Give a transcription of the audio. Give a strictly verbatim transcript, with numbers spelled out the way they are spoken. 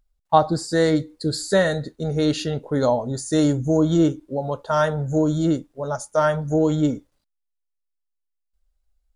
how to say to send in Haitian Creole. You say voyer one more time, voyer one last time, voyer.